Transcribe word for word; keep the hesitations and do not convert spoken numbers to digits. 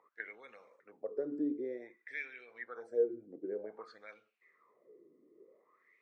Pero bueno, lo importante que creo yo, a mi parecer, mi opinión muy personal,